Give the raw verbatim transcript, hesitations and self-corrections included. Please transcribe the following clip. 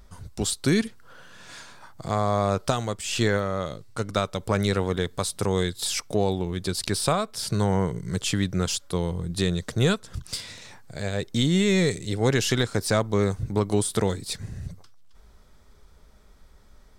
пустырь. Там вообще когда-то планировали построить школу и детский сад, но очевидно, что денег нет, и его решили хотя бы благоустроить.